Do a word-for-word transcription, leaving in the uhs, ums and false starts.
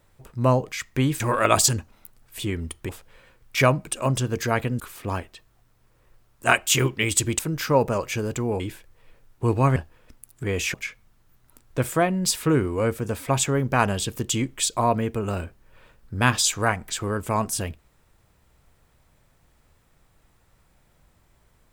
mulch beef for a lesson, fumed Beef, jumped onto the dragon's flight. That tute needs to be from Trollbelcher the dwarf. We'll worry, reassured. The friends flew over the fluttering banners of the Duke's army below. Mass ranks were advancing.